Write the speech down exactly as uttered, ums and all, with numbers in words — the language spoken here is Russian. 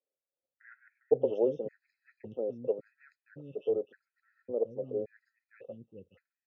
Позвольте мне исправление, которое на рассмотрение.